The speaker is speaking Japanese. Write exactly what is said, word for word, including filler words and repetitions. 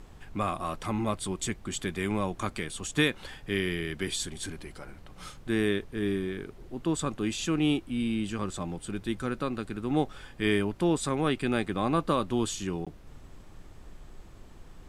まあ、端末をチェックして電話をかけ、そして、えー、別室に連れて行かれると。で、えー、お父さんと一緒にジュハルさんも連れて行かれたんだけれども、えー、お父さんは行けないけどあなたはどうしよう